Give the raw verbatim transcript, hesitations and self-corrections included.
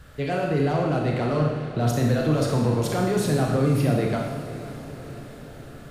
Llegada de la ola de calor, las temperaturas con pocos cambios en la provincia de Cádiz.